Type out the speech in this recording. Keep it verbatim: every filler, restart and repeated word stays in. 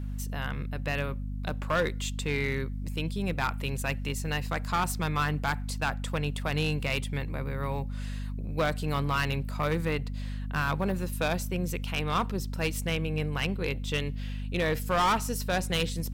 um, a better approach to thinking about things like this. And if I cast my mind back to that twenty twenty engagement where we were all working online in COVID, uh, one of the first things that came up was place naming and language. And, you know, for us as First Nations